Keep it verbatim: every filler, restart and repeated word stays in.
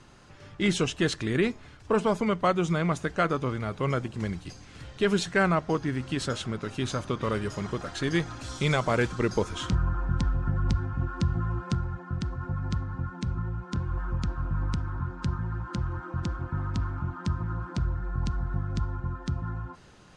Ίσως και σκληροί, προσπαθούμε πάντως να είμαστε κατά το δυνατόν αντικειμενικοί. Και φυσικά να πω ότι η δική σας συμμετοχή σε αυτό το ραδιοφωνικό ταξίδι είναι απαραίτητη προϋπόθεση.